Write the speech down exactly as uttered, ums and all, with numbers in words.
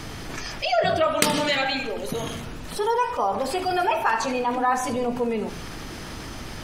Io lo trovo un uomo meraviglioso. Sono d'accordo, secondo me è facile innamorarsi di uno come lui.